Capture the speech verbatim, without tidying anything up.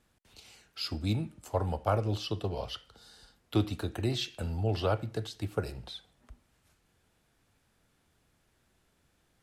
Sovint forma part del sotabosc, tot i que creix en molts hàbitats diferents.